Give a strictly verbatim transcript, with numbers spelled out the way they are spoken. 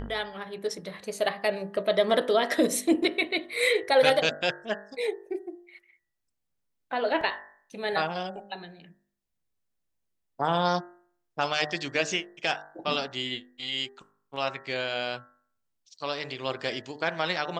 Dan wah itu sudah diserahkan kepada mertuaku sendiri. Kalau kakak, kalau kakak gimana Ah, pengalamannya? ah, sama itu juga sih Kak. Kalau di, di keluarga, kalau yang di keluarga ibu kan, paling aku